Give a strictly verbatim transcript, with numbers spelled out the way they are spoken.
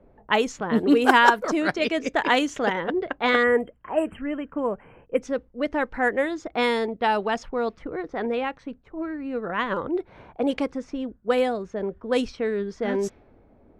Iceland. We have two right. tickets to Iceland, and it's really cool. It's a, with our partners and uh, Westworld Tours, and they actually tour you around, and you get to see whales and glaciers and... That's